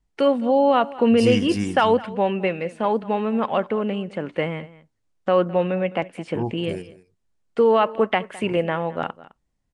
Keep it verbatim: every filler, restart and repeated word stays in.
तो वो आपको जी मिलेगी जी जी। साउथ बॉम्बे में। साउथ बॉम्बे में ऑटो नहीं चलते हैं, साउथ बॉम्बे में टैक्सी चलती है। ओके। तो आपको टैक्सी लेना होगा।